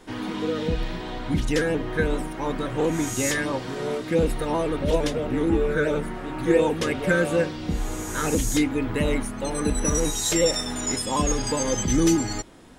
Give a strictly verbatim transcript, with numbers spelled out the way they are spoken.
We jam cuz all the homies down, cuz to all of all blue cuz, yo my cousin, out of given days, all the dumb shit, it's all about blue.